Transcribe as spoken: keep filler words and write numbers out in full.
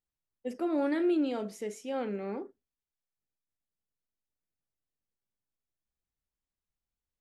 Es como una mini obsesión, ¿no?